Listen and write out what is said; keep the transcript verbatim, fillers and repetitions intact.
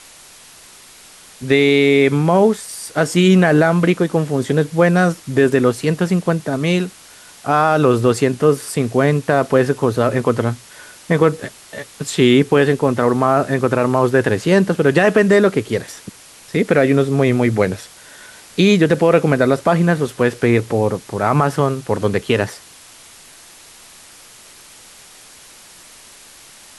De mouse así inalámbrico y con funciones buenas, desde los ciento cincuenta mil a los doscientos cincuenta puedes encosa- encontrar. encont- eh, sí, puedes encontrar, un ma- encontrar mouse de trescientos, pero ya depende de lo que quieras. Sí, pero hay unos muy, muy buenos. Y yo te puedo recomendar las páginas, los puedes pedir por, por Amazon, por donde quieras.